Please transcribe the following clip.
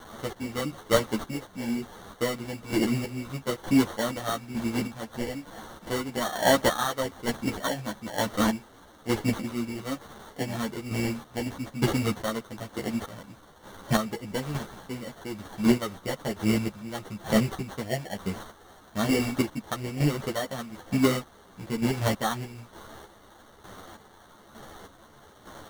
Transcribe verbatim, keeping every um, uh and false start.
Präsident sollte nicht die Leute sind, die irgendwie super viele Freunde haben, die die jeden Tag sehen, sollte der Ort der Arbeit plötzlich auch noch ein Ort sein, wo ich mich isoliere, um halt irgendwie wenigstens ein bisschen soziale Kontakte oben zu halten. Ja, und das ist echt so das Problem, was ich derzeit sehe mit diesen ganzen Trends hin zu Homeoffice. Ja, durch die Pandemie und so weiter haben sich viele Unternehmen halt dahin